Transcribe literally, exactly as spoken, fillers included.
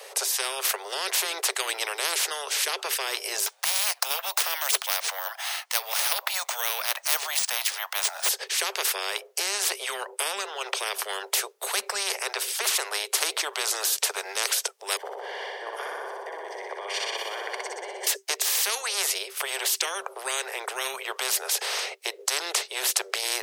To sell from launching to going international, Shopify is the global commerce platform that will help you grow at every stage of your business. Shopify is your all-in-one platform to quickly and efficiently take your business to the next level. It's so easy for you to start, run, and grow your business. It didn't used to be